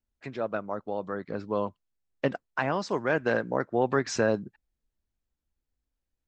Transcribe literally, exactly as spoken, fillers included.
job by Mark Wahlberg as well. And I also read that Mark Wahlberg said